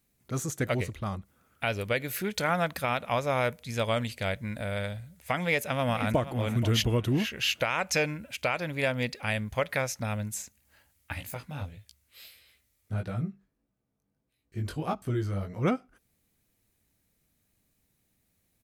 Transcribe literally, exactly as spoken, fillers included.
Das ist der große okay. Plan. Also bei gefühlt dreihundert Grad außerhalb dieser Räumlichkeiten äh, fangen wir jetzt einfach mal an und, und starten, starten wieder mit einem Podcast namens Einfach Marvel. Na dann, Intro ab, würde ich sagen, oder?